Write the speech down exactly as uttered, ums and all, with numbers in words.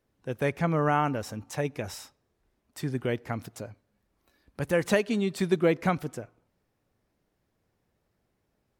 that they come around us and take us to the great Comforter. But they're taking you to the great Comforter.